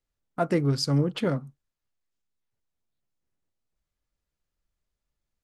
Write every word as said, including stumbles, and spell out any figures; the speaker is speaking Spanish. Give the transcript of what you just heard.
Ah, ¿te gustó mucho?